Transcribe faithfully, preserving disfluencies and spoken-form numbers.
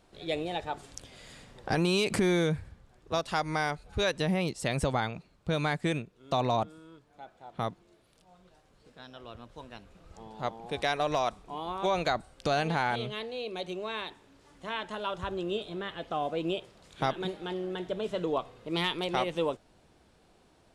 อย่างนี้แหละครับอันนี้คือเราทำมาเพื่อจะให้แสงสว่างเพิ่มมากขึ้นต่อหลอดครับครับคือการเอาหลอดมาพ่วงกันครับคือการเอาหลอดพ่วงกับตัวต้านทานอย่างนั้นนี่หมายถึงว่าถ้าถ้าเราทำอย่างนี้เห็นไหมเอาต่อไปอย่างนี้มันมันมันจะไม่สะดวกใช่ไหมฮะไม่ไม่สะดวก